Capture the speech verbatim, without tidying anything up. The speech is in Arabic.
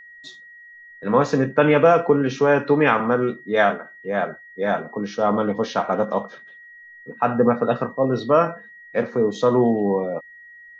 المواسم التانية بقى كل شوية تومي عمال يعلى يعلى يعلى، كل شوية عمال يخش على حاجات أكتر، لحد ما في الآخر خالص بقى عرفوا يوصلوا